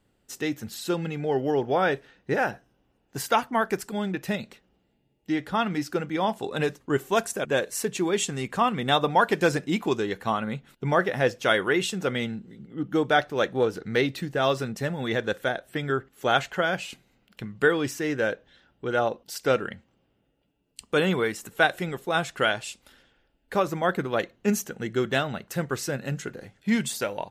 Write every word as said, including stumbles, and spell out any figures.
States and so many more worldwide, yeah, the stock market's going to tank. The economy is going to be awful. And it reflects that, that situation in the economy. Now, the market doesn't equal the economy. The market has gyrations. I mean, go back to like, what was it, May two thousand ten when we had the fat finger flash crash. I can barely say that without stuttering. But anyways, the fat finger flash crash caused the market to like instantly go down like ten percent intraday. Huge sell-off.